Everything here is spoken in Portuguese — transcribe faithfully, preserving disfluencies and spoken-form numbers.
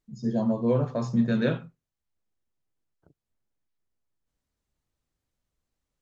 ou seja, amadora, faço-me entender?